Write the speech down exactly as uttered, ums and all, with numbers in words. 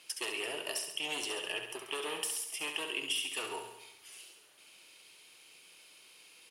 His career as a teenager at the Playwrights Theatre in Chicago.